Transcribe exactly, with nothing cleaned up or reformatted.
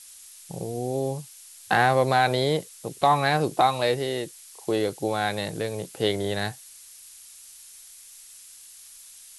โอ้อ่าประมาณนี้ถูกต้องนะถูกต้องเลยที่คุยกับกูมาเนี่ยเรื่องนี้เพลงนี้นะ